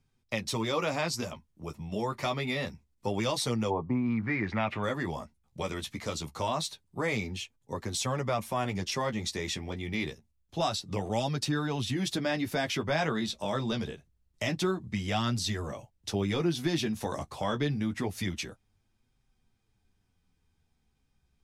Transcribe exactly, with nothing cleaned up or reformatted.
And Toyota has them, with more coming in. But we also know a B E V is not for everyone, whether it's because of cost, range, or concern about finding a charging station when you need it. Plus, the raw materials used to manufacture batteries are limited. Enter Beyond Zero, Toyota's vision for a carbon-neutral future.